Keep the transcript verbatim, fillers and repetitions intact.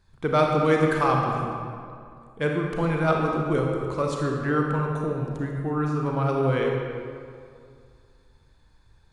About the way the cob went. Edward pointed out with a whip a cluster of deer upon a coombe three quarters of a mile away.